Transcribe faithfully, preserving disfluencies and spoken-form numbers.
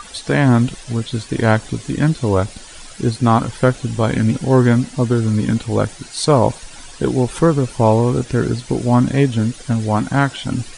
Stand, which is the act of the intellect, is not affected by any organ other than the intellect itself. It will further follow that there is but one agent and one action,